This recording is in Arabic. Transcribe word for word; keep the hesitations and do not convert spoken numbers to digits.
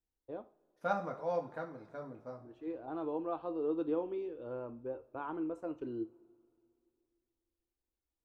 ايوه. فاهمك، اه مكمل كمل فاهمك. ماشي، انا بقوم رايح احضر الرياضي اليومي، آه، ب- بعمل مثلا في